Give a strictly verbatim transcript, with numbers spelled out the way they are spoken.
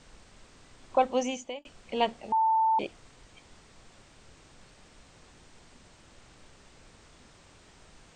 ¿Cuál pusiste? La-